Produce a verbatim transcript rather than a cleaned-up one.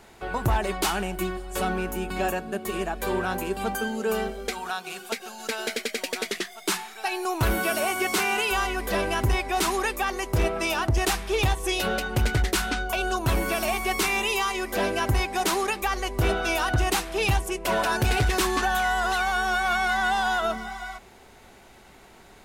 वाले पाने दी समय दी गरद तेरा तोड़ांगे फतूर तोड़ांगे फतूर तैनू मंजड़े ज तेरियां उचाइयां ते गरूर गल चेते अज रखी असी तैनू मंजड़े ज तेरियां उचाइयां ते गरूर गल चेते अज रखी असी तोड़ांगे जरूर।